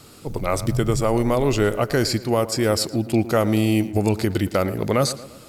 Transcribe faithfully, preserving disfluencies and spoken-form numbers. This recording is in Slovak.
Lebo nás by teda zaujímalo, že aká je situácia s útulkami vo Veľkej Británii, lebo nás